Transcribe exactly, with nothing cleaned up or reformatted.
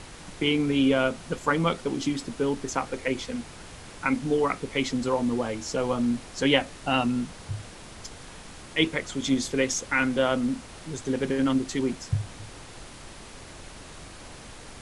being the uh, the framework that was used to build this application, and more applications are on the way. So um, so yeah, um, Apex was used for this and um, was delivered in under two weeks.